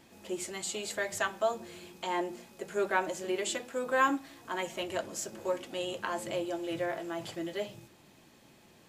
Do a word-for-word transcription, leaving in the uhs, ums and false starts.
policing issues, for example. Um, the programme is a leadership programme, and I think it will support me as a young leader in my community.